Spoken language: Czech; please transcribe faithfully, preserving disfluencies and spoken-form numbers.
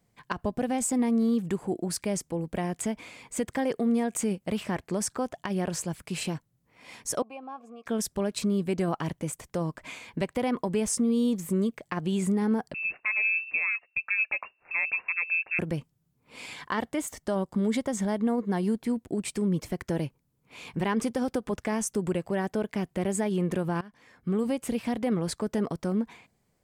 A poprvé se na ní v duchu úzké spolupráce setkali umělci Richard Loskot a Jaroslav Kyša. S oběma vznikl společný Video Artist Talk, ve kterém objasňují vznik a význam tvorby. Artist Talk můžete zhlédnout na YouTube účtu Meet Factory. V rámci tohoto podcastu bude kurátorka Tereza Jindrová mluvit s Richardem Loskotem o tom,